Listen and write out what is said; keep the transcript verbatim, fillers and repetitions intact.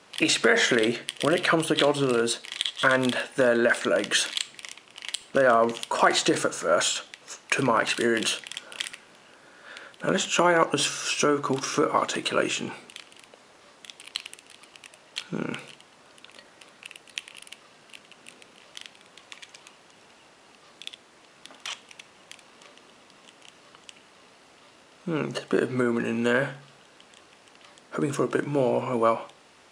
especially when it comes to Godzillas and their left legs. They are quite stiff at first, to my experience. Now let's try out this so-called foot articulation. Hmm. Hmm, there's a bit of movement in there. Hoping for a bit more, oh well.